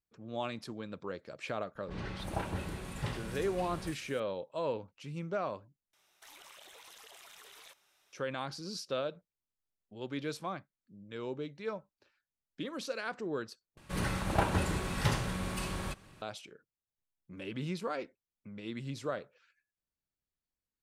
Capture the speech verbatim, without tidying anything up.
wanting to win the breakup. Shout out Carly Pearson. They want to show, oh, Jaheim Bell, Trey Knox is a stud. We'll be just fine. No big deal. Beamer said afterwards, last year, maybe he's right. Maybe he's right.